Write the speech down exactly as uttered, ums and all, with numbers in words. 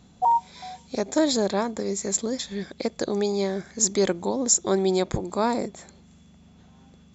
Я тоже радуюсь, я слышу, это у меня сбер голос, он меня пугает.